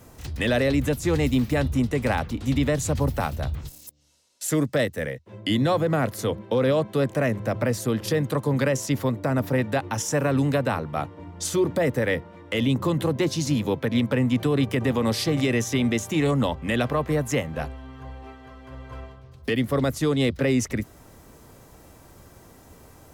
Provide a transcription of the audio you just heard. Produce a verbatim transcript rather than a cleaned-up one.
nella realizzazione di impianti integrati di diversa portata. Surpetere, il nove marzo, ore otto e trenta, presso il Centro Congressi Fontana Fredda a Serralunga d'Alba. Surpetere è l'incontro decisivo per gli imprenditori che devono scegliere se investire o no nella propria azienda. Per informazioni e preiscrizioni